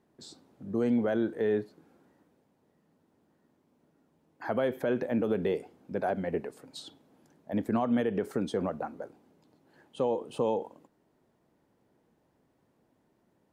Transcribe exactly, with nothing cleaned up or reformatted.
doing well is, have I felt end of the day that I've made a difference? And if you've not made a difference, you have not done well. So, so